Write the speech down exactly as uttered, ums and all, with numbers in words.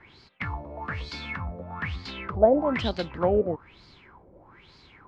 Blend until the blade is